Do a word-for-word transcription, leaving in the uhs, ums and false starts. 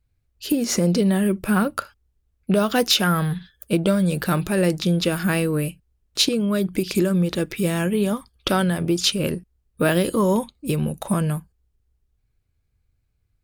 Ki i Centenary Park, dok acam idonyo i Kampala Jinja Highway ci ingwec pi kilomita pyera aryo taun abicel wek i o i Mukono.